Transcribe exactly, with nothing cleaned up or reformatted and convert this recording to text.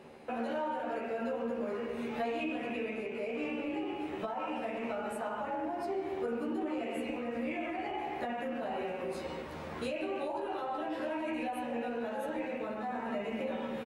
முதலாவது நபருக்கு வந்து ஊட்டும்போது கையை கடிக்க வேண்டிய தேவையில்லை, வாயில் கண்டிப்பாக சாப்பாடு போச்சு, ஒரு குந்துமணி அரிசி கூட வீழவில்ல, தட்டும் காலியாக போச்சு. ஏதோ போகிற வாக்குல புராண இதிகாசங்கள் ஒரு கதை சொல்லிட்டு போனதான் நம்ம நினைக்கிறோம்.